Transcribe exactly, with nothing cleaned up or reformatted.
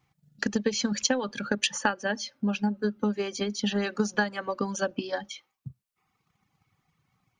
Gdyby się chciało trochę przesadzać, można by powiedzieć, że jego zdania mogą zabijać.